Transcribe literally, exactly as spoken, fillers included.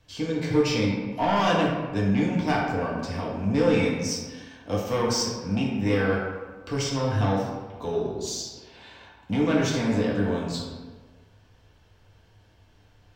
human coaching on the Noom platform to help millions of folks meet their personal health goals. Noom understands that everyone's